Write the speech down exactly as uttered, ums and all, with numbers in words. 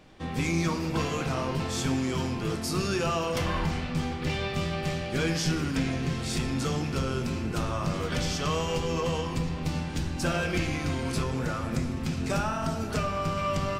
你用波涛汹涌的滋养，原是你心中瞪大的手，在迷雾中让你看到。